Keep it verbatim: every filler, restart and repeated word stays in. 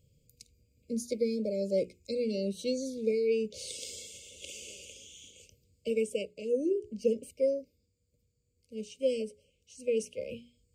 Instagram, but I was like, I don't know, she's just very, like I said, oh, jump scare. Yeah, she does. She's very scary.